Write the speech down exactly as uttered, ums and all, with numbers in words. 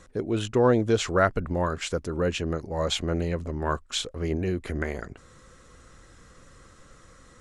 It was during this rapid march that the regiment lost many of the marks of a new command.